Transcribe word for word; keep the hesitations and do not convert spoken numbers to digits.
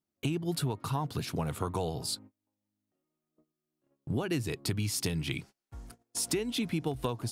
able to accomplish one of her goals. What is it to be stingy? Stingy people focus